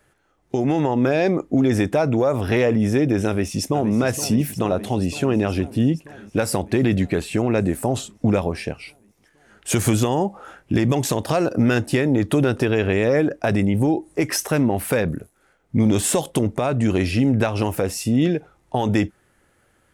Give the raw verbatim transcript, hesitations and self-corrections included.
au moment même où les États doivent réaliser des investissements massifs dans la transition énergétique, la santé, l'éducation, la défense ou la recherche. Ce faisant, les banques centrales maintiennent les taux d'intérêt réels à des niveaux extrêmement faibles. Nous ne sortons pas du régime d'argent facile en dépit